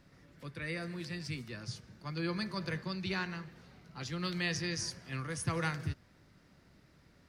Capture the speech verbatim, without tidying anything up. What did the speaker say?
Otra idea es muy sencillas. Cuando yo me encontré con Diana hace unos meses en un restaurante,